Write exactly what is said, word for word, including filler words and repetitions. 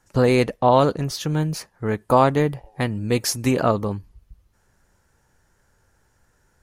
played all instruments, recorded and mixed the album.